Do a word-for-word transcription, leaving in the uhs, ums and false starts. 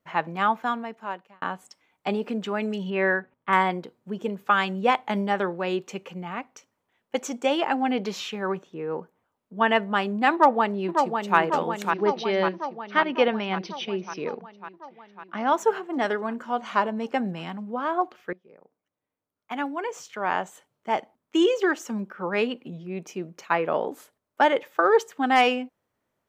have now found my podcast, and you can join me here and we can find yet another way to connect. But today I wanted to share with you one of my number one YouTube one, titles, one, which is How to Get a Man to Chase You. I also have another one called How to Make a Man Wild for You. And I want to stress that these are some great YouTube titles. But at first, when I